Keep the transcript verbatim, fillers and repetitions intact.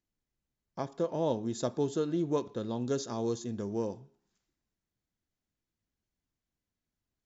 After all, we supposedly work the longest hours in the world.